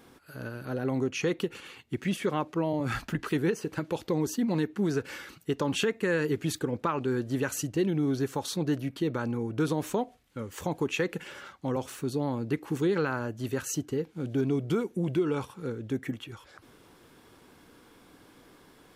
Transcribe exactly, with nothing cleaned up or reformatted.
euh, à la langue tchèque. Et puis sur un plan plus privé, c'est important aussi, mon épouse étant tchèque, et puisque l'on parle de diversité, nous nous efforçons d'éduquer bah, nos deux enfants euh, franco-tchèques en leur faisant découvrir la diversité de nos deux ou de leurs euh, deux cultures.